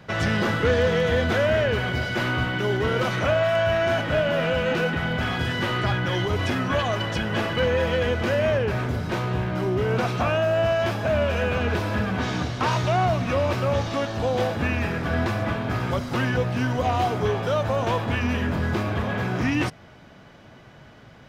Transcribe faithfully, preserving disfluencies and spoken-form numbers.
Free of you I will never be. He's